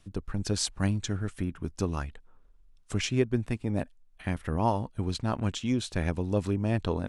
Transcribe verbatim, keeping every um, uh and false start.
The princess sprang to her feet with delight, for she had been thinking that, after all, it was not much use to have a lovely mantle